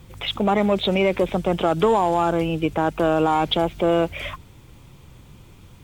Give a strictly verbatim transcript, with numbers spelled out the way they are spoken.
Și cu mare mulțumire că sunt pentru a doua oară invitată la această